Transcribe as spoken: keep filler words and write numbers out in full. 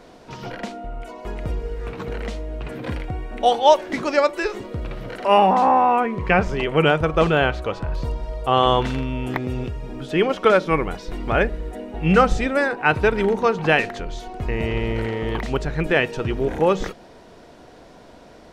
¡Ojo! ¡Cinco diamantes! ¡Oh! Casi. Bueno, he acertado una de las cosas. um, Seguimos con las normas, ¿vale? No sirve hacer dibujos ya hechos. eh, Mucha gente ha hecho dibujos